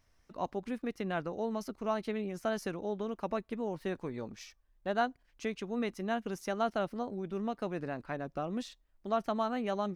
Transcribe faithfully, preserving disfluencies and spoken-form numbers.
Apokrif metinlerde olması Kur'an-ı Kerim'in insan eseri olduğunu kapak gibi ortaya koyuyormuş. Neden? Çünkü bu metinler Hristiyanlar tarafından uydurma kabul edilen kaynaklarmış. Bunlar tamamen yalan